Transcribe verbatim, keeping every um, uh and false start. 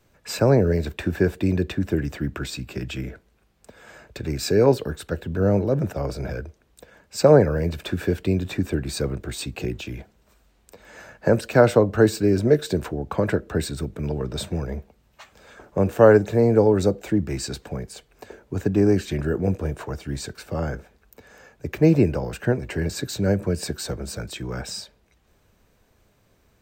selling a range of two fifteen to two thirty-three per C K G. Today's sales are expected to be around eleven thousand head, selling a range of two fifteen to two thirty-seven per C K G. Hemp's cash hog price today is mixed and forward contract prices opened lower this morning. On Friday, the Canadian dollar is up three basis points, with the daily exchange rate at one point four three six five. The Canadian dollar is currently trading at sixty-nine point six seven cents U S.